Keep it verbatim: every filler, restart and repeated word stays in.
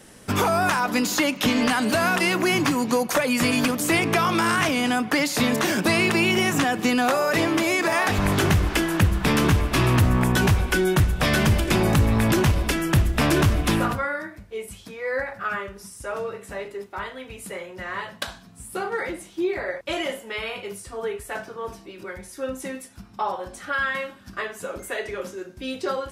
Oh, I've been shaking, I love it when you go crazy. You take all my inhibitions, baby, there's nothing holding me back. Summer is here. I'm so excited to finally be saying that. Summer is here. It is May. It's totally acceptable to be wearing swimsuits all the time. I'm so excited to go to the beach all the time.